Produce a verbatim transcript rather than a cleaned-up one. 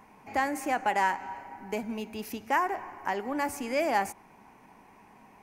Instancia para desmitificar algunas ideas